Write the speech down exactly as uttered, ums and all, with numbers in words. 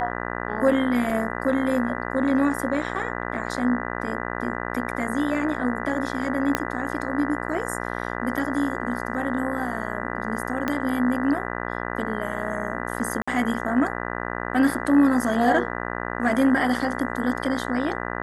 كل كل كل نوع سباحة عشان ت- ت- تجتازيه يعني، او تاخدي شهادة ان انت بتعرفي تعومي بيه كويس، بتاخدي الاختبار اللي هو الاستار ده، اللي هي النجمة في ال- في السباحة دي، فاهمة؟ فانا خدتهم وانا صغيرة، اه. وبعدين بقى دخلت بطولات كده شوية،